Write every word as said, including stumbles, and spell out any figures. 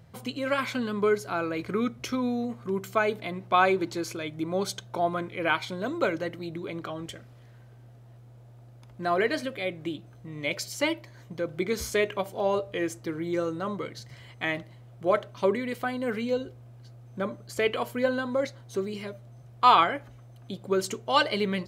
The irrational numbers are like root two, root five, and pi, which is like the most common irrational number that we do encounter. Now let us look at the next set. The biggest set of all is the real numbers. And what? How do you define a real num set of real numbers? So we have R equals to all elements